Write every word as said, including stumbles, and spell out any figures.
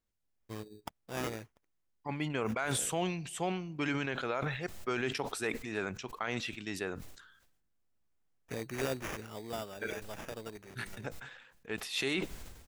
Aynen. Ama bilmiyorum, ben Evet. son son bölümüne kadar hep böyle çok zevkli izledim. Çok aynı şekilde izledim. Ya güzel dizi. Allah var yani, Evet. başarılı bir dizi bence. Evet, şey